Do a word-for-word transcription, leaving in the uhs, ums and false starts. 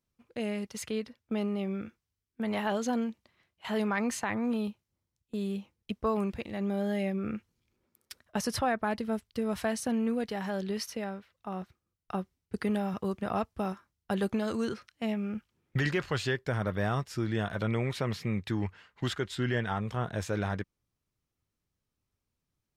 øh, det skete. Men, øh, men jeg havde sådan, jeg havde jo mange sange i, i, i bogen på en eller anden måde. Øh, og så tror jeg bare, det var, det var først sådan nu, at jeg havde lyst til at, at, at begynde at åbne op og, og lukke noget ud. Øh, Hvilke projekter har der været tidligere? Er der nogen, som sådan, du husker tydeligere end andre? Altså, eller har det